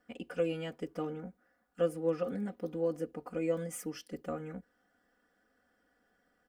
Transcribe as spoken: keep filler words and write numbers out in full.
i krojenia tytoniu, rozłożony na podłodze pokrojony susz tytoniu.